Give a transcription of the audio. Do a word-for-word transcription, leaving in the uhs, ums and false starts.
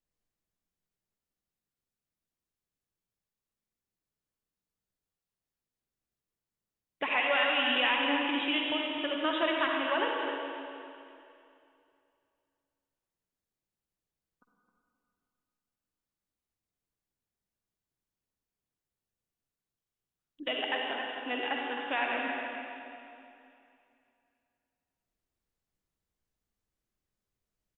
ده حلو قوي، يعني ممكن نشيل البوستس ال اتناشر عن الولد. للأسف للأسف فعلا.